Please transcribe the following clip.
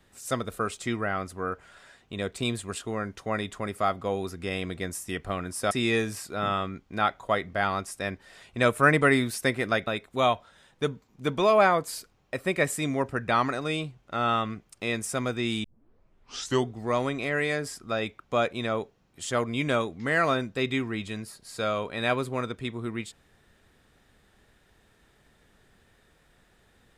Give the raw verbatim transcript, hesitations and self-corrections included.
some of the first two rounds were, you know, teams were scoring twenty, twenty-five goals a game against the opponents. So he is um, not quite balanced. And, you know, for anybody who's thinking like, like, well, the the blowouts, I think I see more predominantly um, in some of the still growing areas. Like, but, you know, Sheldon, you know, Maryland, they do regions. So, and that was one of the people who reached